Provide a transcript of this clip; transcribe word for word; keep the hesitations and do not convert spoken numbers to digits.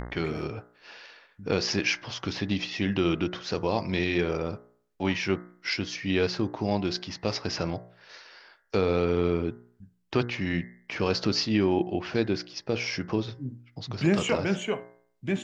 que euh, c'est, je pense que c'est difficile de, de tout savoir, mais euh, oui, je, je suis assez au courant de ce qui se passe récemment. Euh, Toi, tu, tu restes aussi au, au fait de ce qui se passe, je suppose. Je pense que ça Bien sûr, bien t'intéresse. sûr. Bien